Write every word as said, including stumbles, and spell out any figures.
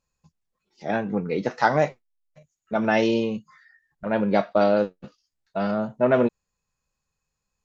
Mình nghĩ chắc thắng đấy. Năm nay năm nay mình gặp uh, uh, năm nay mình